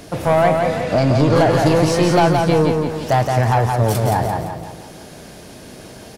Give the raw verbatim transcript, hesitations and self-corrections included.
For it, and he, he or she loves you, that's your household pet.